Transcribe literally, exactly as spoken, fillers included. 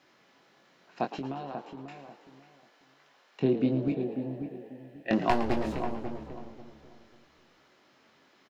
Fatima, Tay Bin Wee, and Ong Beng Seng.